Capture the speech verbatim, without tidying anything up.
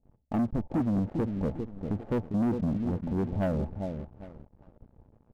On perceiving the shifter, his first movement was to retire.